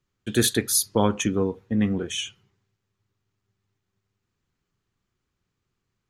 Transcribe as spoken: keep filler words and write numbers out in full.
Statistics Portugal in English.